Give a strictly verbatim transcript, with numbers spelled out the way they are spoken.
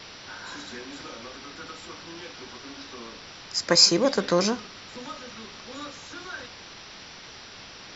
спасибо ты тоже